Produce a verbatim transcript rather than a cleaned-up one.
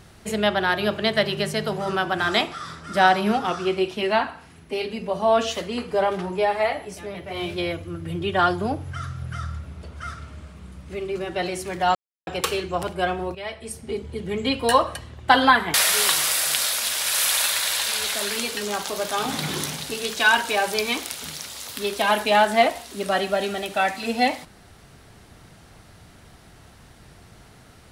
जैसे मैं बना रही हूँ अपने तरीके से, तो वो मैं बनाने जा रही हूँ। अब ये देखिएगा तेल भी बहुत शदीद गर्म हो गया है। इसमें मैं ये भिंडी डाल दूँ। भिंडी में पहले इसमें डाल के तेल बहुत गर्म हो गया है। इस, इस भिंडी को तलना है। ये तल रही है तो मैं आपको बताऊँ कि ये चार प्याज़े हैं। ये चार प्याज है, ये बारी बारी मैंने काट ली है।